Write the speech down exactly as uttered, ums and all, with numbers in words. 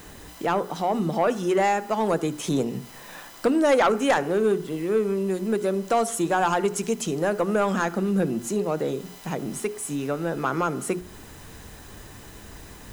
有可唔可以咧幫我哋填？咁咧有啲人咁咁多時間啦嚇，你自己填啦咁樣嚇，咁佢唔知我哋係唔識字咁樣，慢慢唔識。